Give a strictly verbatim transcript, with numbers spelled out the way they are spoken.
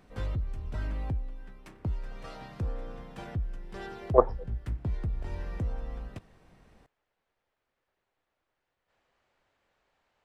我